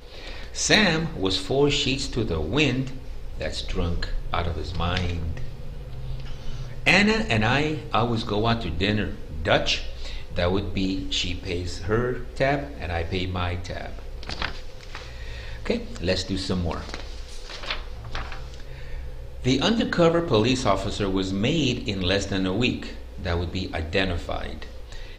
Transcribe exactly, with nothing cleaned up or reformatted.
Sam was four sheets to the wind. That's drunk out of his mind. Anna and I always go out to dinner Dutch. That would be she pays her tab and I pay my tab. Okay, let's do some more. The undercover police officer was made in less than a week. That would be identified.